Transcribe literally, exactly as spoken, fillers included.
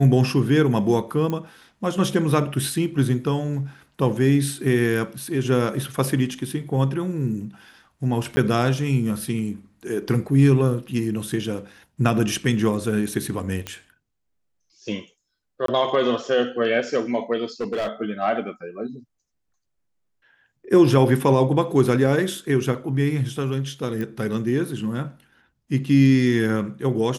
um bom chuveiro, uma boa cama, mas nós temos hábitos simples, então talvez eh, seja isso facilite que se encontre um- uma hospedagem assim eh, tranquila, que não seja nada dispendiosa excessivamente. Sim. Perguntar uma coisa, você conhece alguma coisa sobre a culinária da Tailândia? Eu já ouvi falar alguma coisa. Aliás, eu já comi em restaurantes tai- tailandeses, não é? E que eh, eu gosto.